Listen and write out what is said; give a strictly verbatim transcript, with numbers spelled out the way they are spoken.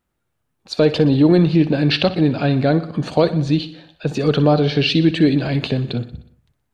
Zwei kleine Jungen hielten einen Stock in den Eingang und freuten sich, als die automatische Schiebetür ihn einklemmte.